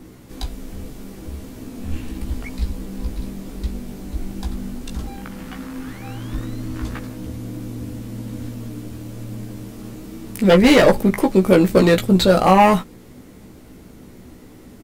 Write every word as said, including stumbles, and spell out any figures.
Weil wir ja auch gut gucken können von hier drunter. Ah.